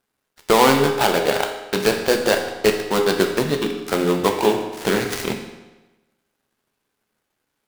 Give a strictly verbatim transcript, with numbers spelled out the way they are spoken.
Soren Hallager suggested that it was a divinity from the local Thracian